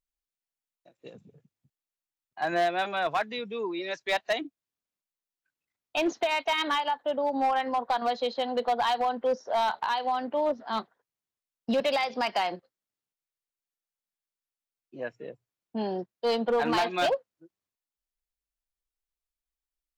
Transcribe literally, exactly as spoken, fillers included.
Yes, yes, yes. And uh, ma'am, uh, what do you do in your spare time? In spare time, I love to do more and more conversation because I want to. Uh, I want to uh, utilize my time. Yes, yes. Hmm, to improve And my ma'am, uh, skill.